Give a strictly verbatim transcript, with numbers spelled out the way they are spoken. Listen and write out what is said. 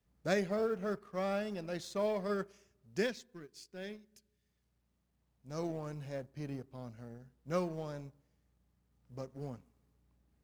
They heard her crying and they saw her desperate state. No one had pity upon her. No one but one.